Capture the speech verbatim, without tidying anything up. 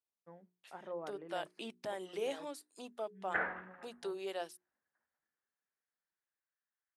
¿no? A robarle Total. las Y tan oportunidades. lejos mi papá, No, no, y no. tuvieras